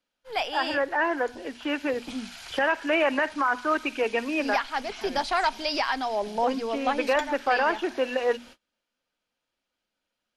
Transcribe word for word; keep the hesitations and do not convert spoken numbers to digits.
اهلا اهلا شيف، شرف ليا ان اسمع صوتك يا جميله. يا حبيبتي ده شرف ليا انا والله والله بجد. فراشة ال